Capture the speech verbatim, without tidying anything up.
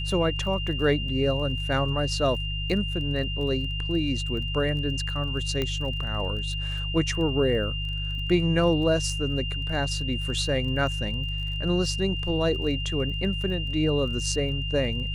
So I talked a great deal and found myself infinitely pleased with Brandon's conversational powers, which were rare, being no less than the capacity for saying nothing and listening politely to an infinite deal of the same thing